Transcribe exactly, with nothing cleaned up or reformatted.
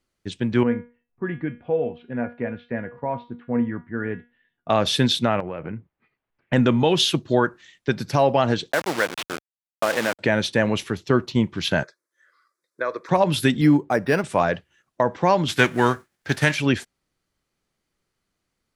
has been doing pretty good polls in Afghanistan across the twenty-year period uh, since nine eleven. And the most support that the Taliban has ever registered uh, in Afghanistan was for thirteen percent. Now, the problems that you identified are problems that were potentially